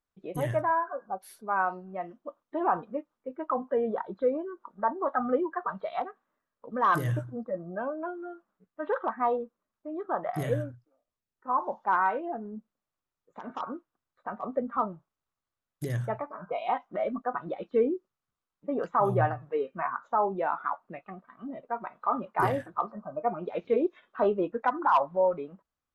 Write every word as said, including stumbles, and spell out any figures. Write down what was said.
Chị thấy cái Dạ. đó là và nhà tức là những cái cái cái công ty giải trí nó cũng đánh vô tâm lý của các bạn trẻ đó, cũng làm những cái Dạ. chương trình nó nó nó nó rất là hay. Thứ nhất là để Dạ. có một cái um, sản phẩm sản phẩm tinh thần Dạ. cho các bạn trẻ để mà các bạn giải trí. Ví dụ sau giờ Ồ. làm việc nè, sau giờ học này căng thẳng này, các bạn có những cái Dạ. sản phẩm tinh thần để các bạn giải trí thay vì cứ cắm đầu vô điện